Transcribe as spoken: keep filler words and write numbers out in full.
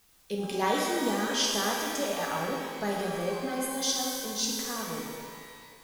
Im gleichen Jahr startete er auch bei der Weltmeisterschaft in Chicago.